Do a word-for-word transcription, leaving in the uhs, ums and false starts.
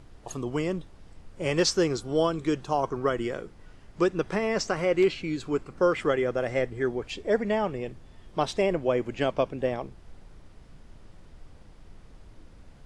from the wind, and this thing is one good talking radio. But in the past I had issues with the first radio that I had in here, which every now and then my standing wave would jump up and down.